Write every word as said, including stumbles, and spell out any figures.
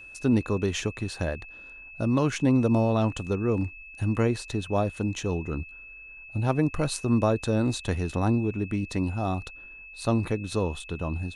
Mister Nickleby shook his head, and motioning them all out of the room, embraced his wife and children, and having pressed them by turns to his languidly beating heart, sunk exhausted on his